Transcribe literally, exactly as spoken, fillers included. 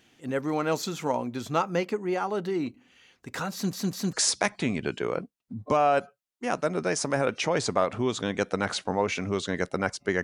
and everyone else is wrong does not make it reality. The constant sense of expecting you to do it. But yeah, at the end of the day, somebody had a choice about who was going to get the next promotion, who was going to get the next big